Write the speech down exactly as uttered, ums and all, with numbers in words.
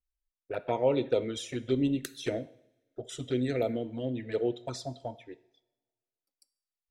La parole est à Monsieur Dominique Tian, pour soutenir l'amendement numéro trois cent trente-huit.